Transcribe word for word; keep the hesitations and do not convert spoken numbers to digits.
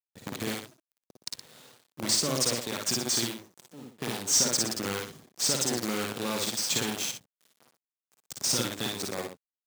We start off the activity in settings mode. Settings mode allows you to change certain things about